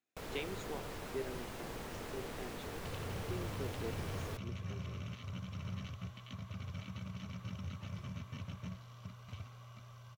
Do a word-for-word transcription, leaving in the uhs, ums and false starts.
James Watt didn't attention inputted significantly.